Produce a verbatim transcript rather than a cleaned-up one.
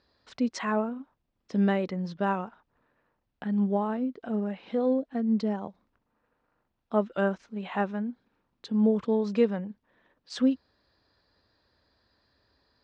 lofty tower, the maiden's bower, and wide o'er hill and dell, of earthly heaven to mortals given, sweet